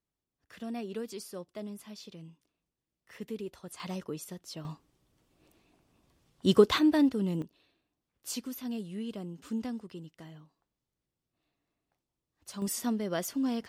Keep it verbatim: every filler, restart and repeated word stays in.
그러나 이뤄질 수 없다는 사실은 그들이 더 잘 알고 있었죠. 이곳 한반도는 지구상의 유일한 분단국이니까요. 정수 선배와 송하의